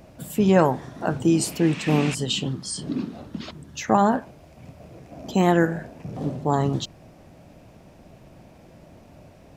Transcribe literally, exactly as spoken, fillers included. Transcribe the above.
feel of these three transitions: trot, canter, and flying.